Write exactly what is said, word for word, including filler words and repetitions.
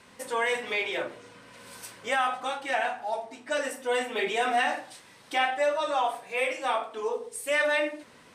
storage medium, ये आपका क्या है, ऑप्टिकल स्टोरेज मीडियम है, capable of heading up to seven